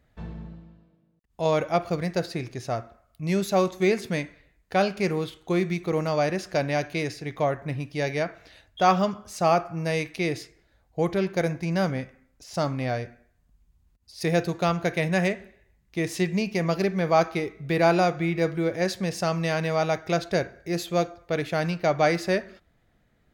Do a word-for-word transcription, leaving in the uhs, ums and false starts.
और अब खबरें तफसील के साथ। न्यू साउथ वेल्स में कल के रोज़ कोई भी कोरोना वायरस का नया केस रिकॉर्ड नहीं किया गया, ताहम सात नए केस होटल करंतना में सामने आए। सेहत हुकाम का कहना है कि सिडनी के मगरिब में वाक़े बिराला बी डब्ल्यू एस में सामने आने वाला क्लस्टर इस वक्त परेशानी का बाइस है